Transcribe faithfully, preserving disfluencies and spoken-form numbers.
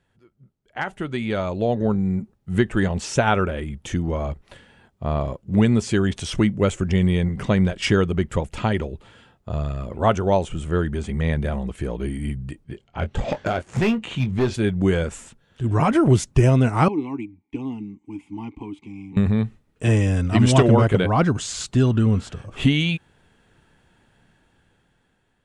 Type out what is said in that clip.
After the uh, Longhorn victory on Saturday to uh, uh, win the series, to sweep West Virginia and claim that share of the Big twelve title, uh, Roger Wallace was a very busy man down on the field. He, he, I, ta- I think he visited with... Dude, Roger was down there. I was already done with my postgame, mm-hmm. and he I'm was still working back, and Roger was still doing stuff. He...